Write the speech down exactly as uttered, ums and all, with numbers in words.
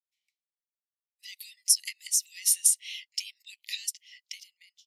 Willkommen zu M S Voices, dem Podcast, der den Menschen